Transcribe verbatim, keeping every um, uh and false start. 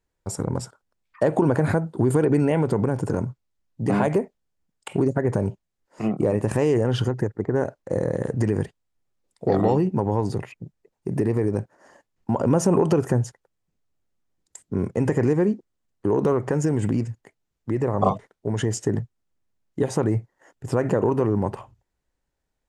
مثلا مثلا اكل مكان حد، وفي فرق بين نعمه ربنا هتترمى، دي مم. حاجه ودي حاجه تانية. مم. يعني تخيل انا شغلت قبل كده ديليفري، جميل. والله ما بهزر. الدليفري ده م- مثلا الاوردر اتكنسل، م، انت كدليفري الاوردر اتكنسل مش بايدك، بايد اه. العميل ومش هيستلم، يحصل ايه؟ بترجع الاوردر للمطعم،